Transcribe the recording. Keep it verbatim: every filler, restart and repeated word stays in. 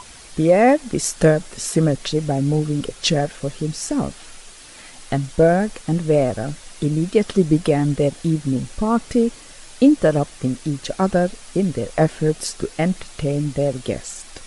Pierre disturbed the symmetry by moving a chair for himself, and Berg and Vera immediately began their evening party, interrupting each other in their efforts to entertain their guest.